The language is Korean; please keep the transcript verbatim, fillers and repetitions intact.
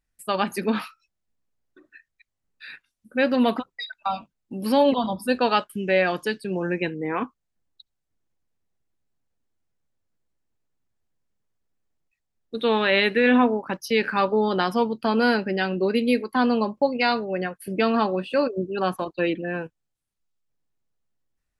있어가지고 그래도 막 그렇게 막 무서운 건 없을 것 같은데 어쩔 줄 모르겠네요. 그죠. 애들하고 같이 가고 나서부터는 그냥 놀이기구 타는 건 포기하고 그냥 구경하고 쇼 위주라서 저희는.